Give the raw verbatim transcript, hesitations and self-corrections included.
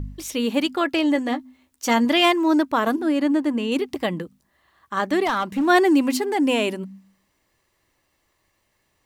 ശ്രീഹരിക്കോട്ടയിൽ നിന്ന് ചന്ദ്രയാൻ മൂന്ന് പറന്നുയരുന്നത് നേരിട്ട് കണ്ടു. അതൊരു അഭിമാന നിമിഷം തന്നെയായിരുന്നു.